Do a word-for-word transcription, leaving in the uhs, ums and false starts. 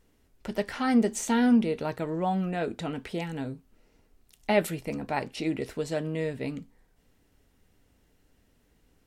but the kind that sounded like a wrong note on a piano. Everything about Judith was unnerving.